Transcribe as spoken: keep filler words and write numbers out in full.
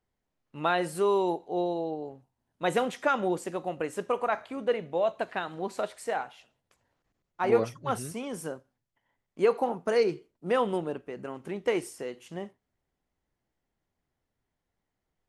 Mas o, o... Mas é um de camurça que eu comprei. Se você procurar Kildare Bota camurça, eu acho que você acha. Aí eu Boa. tinha uma Uhum. cinza e eu comprei meu número, Pedrão, trinta e sete, né?